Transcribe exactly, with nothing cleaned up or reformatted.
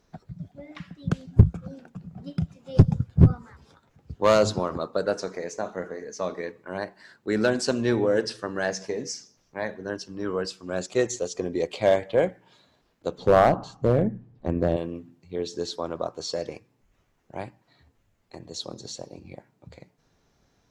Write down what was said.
Was warm up, but that's okay. It's not perfect. It's all good. All right. We learned some new words from Raz Kids. Right. We learned some new words from Raz Kids. That's going to be a character, the plot there, and then here's this one about the setting, right? And this one's a setting here. Okay.